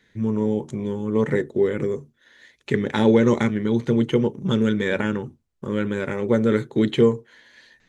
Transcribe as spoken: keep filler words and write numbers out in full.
Como no, no lo recuerdo. Que me, ah, bueno, a mí me gusta mucho Mo- Manuel Medrano. Manuel Medrano, cuando lo escucho.